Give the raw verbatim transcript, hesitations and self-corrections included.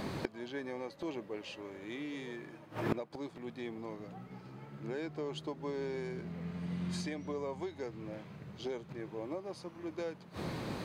Движение у нас тоже большое и наплыв людей много. Для этого, чтобы всем было выгодно, жертв не было, надо соблюдать